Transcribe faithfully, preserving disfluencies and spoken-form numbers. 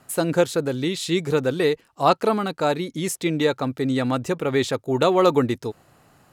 ಸಂಘರ್ಷದಲ್ಲಿ ಶೀಘ್ರದಲ್ಲೇ ಆಕ್ರಮಣಕಾರಿ East India ಕಂಪನಿಯ ಮಧ್ಯಪ್ರವೇಶ ಕೂಡ ಒಳಗೊಂಡಿತು.